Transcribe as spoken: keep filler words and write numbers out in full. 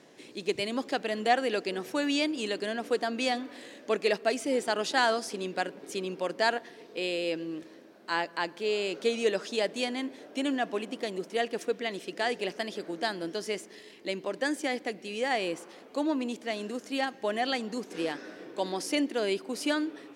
y que tenemos que aprender de lo que nos fue bien y de lo que no nos fue tan bien, porque los países desarrollados, sin, impar, sin importar eh, a, a qué, qué ideología tienen, tienen una política industrial que fue planificada y que la están ejecutando. Entonces, la importancia de esta actividad es, como ministra de Industria, poner la industria como centro de discusión